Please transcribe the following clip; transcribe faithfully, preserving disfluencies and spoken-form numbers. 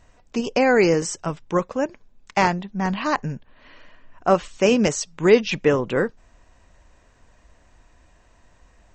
the areas of Brooklyn and Manhattan, a famous bridge builder,